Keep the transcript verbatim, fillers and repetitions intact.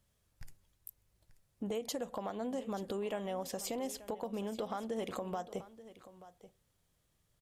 De hecho, los comandantes mantuvieron negociaciones pocos minutos antes del combate.